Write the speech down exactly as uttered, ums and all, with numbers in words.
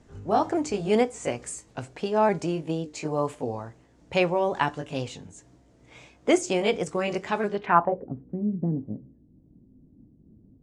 Welcome to Unit six of P R D V two oh four, Payroll Applications. This unit is going to cover the topic of fringe benefits.